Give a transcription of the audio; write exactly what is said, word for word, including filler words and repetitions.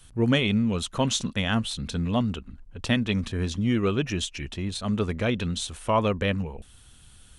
Romain was constantly absent in London, attending to his new religious duties under the guidance of Father Benwell.